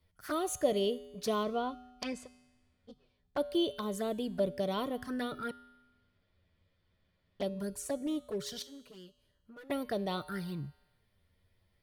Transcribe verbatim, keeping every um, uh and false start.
ख़ासि करे जारवा ऐं सवाई पकी आज़ादी बरक़रार रखंदा आहिनि, लॻभॻ सभिनी कोशिशुनि खे मना कंदा आहिनि।